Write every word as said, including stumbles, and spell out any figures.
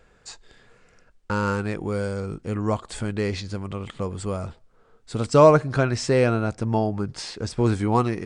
and it will it'll rock the foundations of another club as well. So that's all I can kind of say on it at the moment. I suppose if you want to